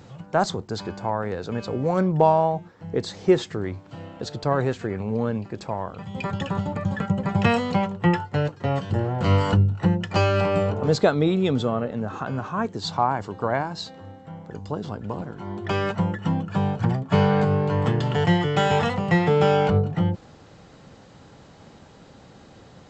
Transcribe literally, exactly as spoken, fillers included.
That's what this guitar is. I mean, it's a one ball, it's history. It's guitar history in one guitar. I mean, it's got mediums on it, and the, and the height is high for grass, but it plays like butter.